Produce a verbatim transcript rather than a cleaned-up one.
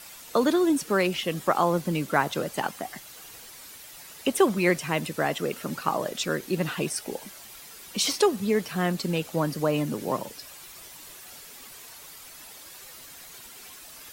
a little inspiration for all of the new graduates out there. It's a weird time to graduate from college or even high school. It's just a weird time to make one's way in the world.